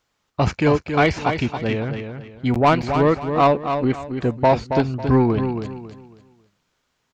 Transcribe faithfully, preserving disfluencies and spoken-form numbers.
A skilled ice hockey player, he once worked out with the Boston Bruins.